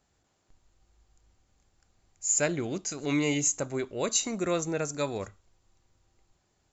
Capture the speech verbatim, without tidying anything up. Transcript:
салют у меня есть с тобой очень грозный разговор